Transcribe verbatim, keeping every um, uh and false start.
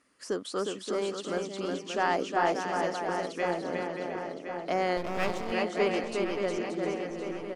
some social change must be tried by science, and gradually created